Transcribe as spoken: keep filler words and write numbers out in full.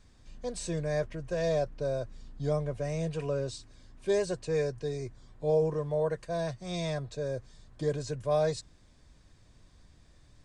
And soon after that, the young evangelist visited the older Mordecai Ham to get his advice.